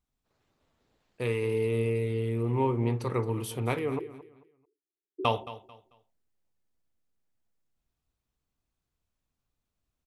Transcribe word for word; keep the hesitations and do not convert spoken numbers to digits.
Eh, un movimiento revolucionario, ¿no? No.